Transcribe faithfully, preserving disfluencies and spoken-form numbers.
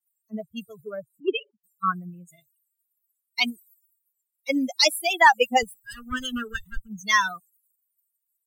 and the people who are feeding on the music. And and I say that because I want to know what happens now.